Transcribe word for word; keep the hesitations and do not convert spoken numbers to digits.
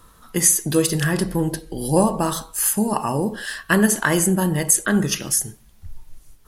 ist durch den Haltepunkt Rohrbach-Vorau an das Eisenbahnnetz angeschlossen.